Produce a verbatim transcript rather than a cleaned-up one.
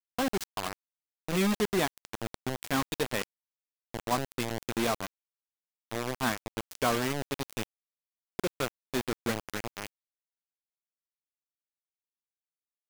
By this time, the news of the accident had been shouted ahead from one team to the other, and all hands were scurrying to the scene for the purposes of rendering aid.